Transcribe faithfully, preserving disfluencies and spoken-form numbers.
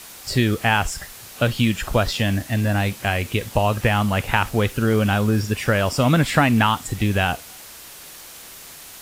to ask a huge question, and then I, I get bogged down like halfway through and I lose the trail. So I'm going to try not to do that.